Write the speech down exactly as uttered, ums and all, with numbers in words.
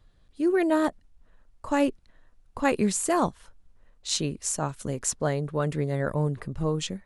You were not quite, quite yourself, she softly explained, wondering at her own composure.